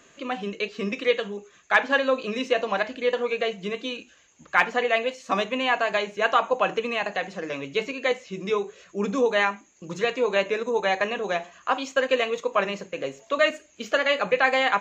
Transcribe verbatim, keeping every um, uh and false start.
कि मैं हिंद, एक हिंदी क्रिएटर हूँ, काफ़ी सारे लोग इंग्लिश या तो मराठी क्रिएटर हो गए गाइस, जिन्हें की काफ़ी सारी लैंग्वेज समझ में नहीं आता गाइस, या तो आपको पढ़ते भी नहीं आता काफ़ी सारी लैंग्वेज, जैसे कि गाइस हिंदी हो, उर्दू हो गया, गुजराती हो गया, तेलुगु हो गया, कन्नड़ हो गया। आप इस तरह के लैंग्वेज को पढ़ नहीं सकते गाइस। तो गाइस इस तरह का एक अपडेट आ गया है।